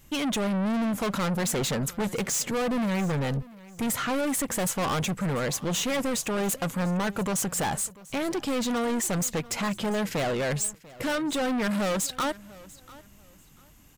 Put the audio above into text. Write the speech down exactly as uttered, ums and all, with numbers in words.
Enjoy meaningful conversations with extraordinary women. These highly successful entrepreneurs will share their stories of remarkable success and occasionally some spectacular failures. Come join your host on